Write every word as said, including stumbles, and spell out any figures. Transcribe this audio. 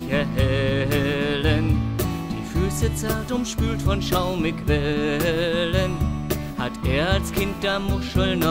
Kellen. Die Füße zart umspült von schaumigen Quellen, hat er als Kind da Muscheln